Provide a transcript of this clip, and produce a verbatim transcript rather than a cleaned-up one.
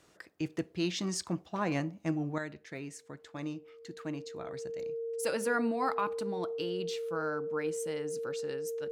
if the patient is compliant and will wear the trace for twenty to twenty-two hours a day. So is there a more optimal age for braces versus the